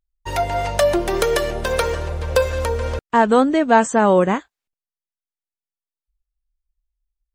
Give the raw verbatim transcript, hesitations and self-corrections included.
¿A dónde vas ahora?